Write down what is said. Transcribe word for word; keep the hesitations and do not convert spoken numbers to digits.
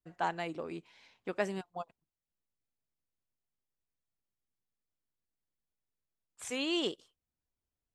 ventana y lo vi. Yo casi me muero. Sí,